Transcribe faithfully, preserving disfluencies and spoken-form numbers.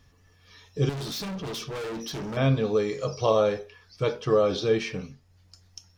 It is the simplest way to manually apply vectorization.